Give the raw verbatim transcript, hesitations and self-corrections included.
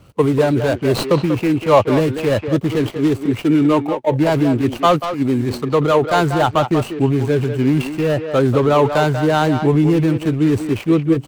Powiedziałem, że jak jest sto pięćdziesięciolecie w dwa tysiące dwudziestym siódmym roku objawień wieczwarskich, więc jest to dobra okazja. Papież mówi, że rzeczywiście to jest dobra okazja i mówi, nie wiem czy dwudziesty siódmy,